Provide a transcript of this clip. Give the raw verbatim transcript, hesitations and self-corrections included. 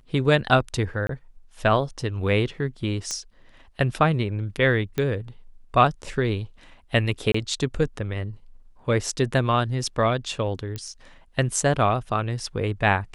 He went up to her, felt and weighed her geese, and finding them very good, bought three, and the cage to put them in, hoisted them on his broad shoulders, and set off on his way back.